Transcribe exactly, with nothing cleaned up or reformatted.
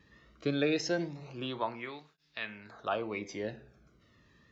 Finlayson, Lee Wang Yew, and Lai Weijie.